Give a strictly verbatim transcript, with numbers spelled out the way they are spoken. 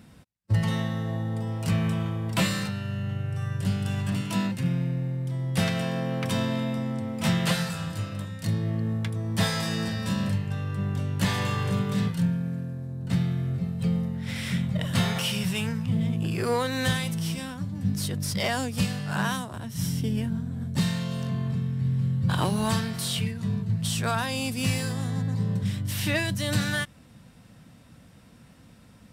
You a nightgown to tell you how I feel. I want to drive you through the night.